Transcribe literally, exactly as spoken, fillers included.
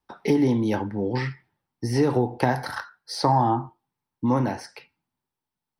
Elémir Bourges, zéro quatre, cent un Manosque